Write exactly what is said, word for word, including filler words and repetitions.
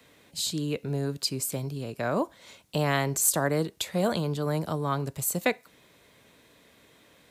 She moved to San Diego and started trail angeling along the Pacific.